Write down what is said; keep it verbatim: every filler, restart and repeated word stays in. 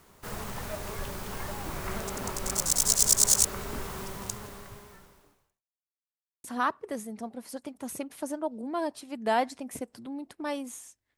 Rápidas, então o professor tem que estar sempre fazendo alguma atividade, tem que ser tudo muito mais